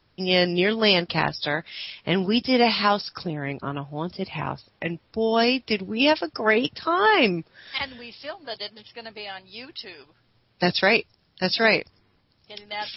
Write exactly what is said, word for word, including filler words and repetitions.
in near Lancaster, and we did a house clearing on a haunted house, and boy, did we have a great time. And we filmed it, and it's going to be on YouTube. That's right. That's right. Getting that